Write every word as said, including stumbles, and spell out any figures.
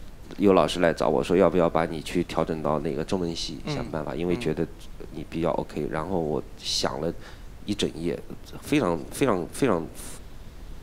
有老师来找我说要不要把你去调整到那个中文系，嗯、想办法，因为觉得你比较 OK。然后我想了一整夜，非常非常非常